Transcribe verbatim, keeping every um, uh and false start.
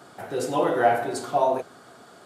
This lower graft is called